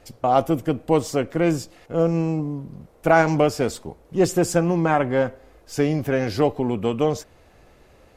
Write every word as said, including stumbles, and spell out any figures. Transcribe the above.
atât cât poți să crezi în Traian Băsescu. Este să nu meargă să intre în jocul lui Dodon.